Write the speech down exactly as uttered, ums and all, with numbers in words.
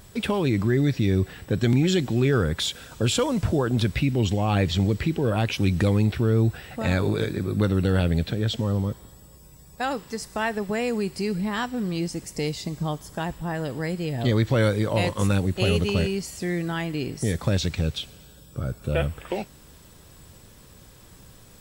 I totally agree with you that the music lyrics are so important to people's lives and what people are actually going through, well, uh, whether they're having a... T yes, Marla? Oh, just by the way, we do have a music station called Sky Pilot Radio. Yeah, we play all, on that. We play all the eighties through nineties. Yeah, classic hits. But uh, yeah, cool.